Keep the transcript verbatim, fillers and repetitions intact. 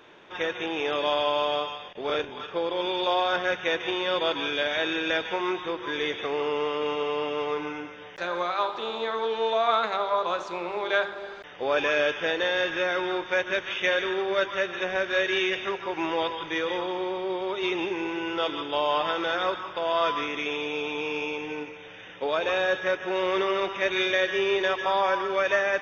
كثيرا واذكروا الله كثيرا لعلكم تفلحون وأطيعوا الله ورسوله ولا تنازعوا فتفشلوا وتذهب ريحكم واصبروا إن الله مع الصابرين ولا تكونوا كالذين قالوا ولا